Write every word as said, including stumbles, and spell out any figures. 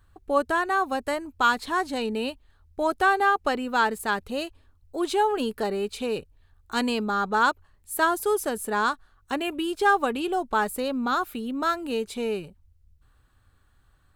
પોતાના વતન પાછા જઈને પોતાના પરિવાર સાથે ઉજવણી કરે છે અને માબાપ, સાસુ સસરા અને બીજા વડીલો પાસે માફી માંગે છે.